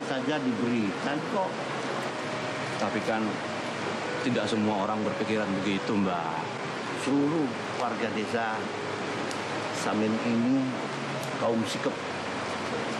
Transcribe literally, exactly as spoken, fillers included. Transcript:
saja diberikan kok. Tapi kan tidak semua orang berpikiran begitu, Mbak. Seluruh warga desa Samin ini kaum sikep